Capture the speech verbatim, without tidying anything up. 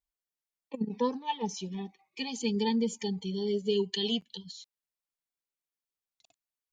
En torno a la ciudad crecen grandes cantidades de eucaliptos.